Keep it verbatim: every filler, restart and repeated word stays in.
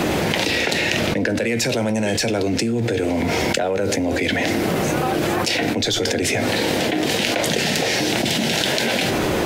Me encantaría echar la mañana de charla contigo, pero ahora tengo que irme. Mucha suerte, Alicia.